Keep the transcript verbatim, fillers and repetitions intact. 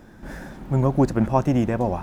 มึงว่ากูจะเป็นพ่อที่ดีได้ป่าววะ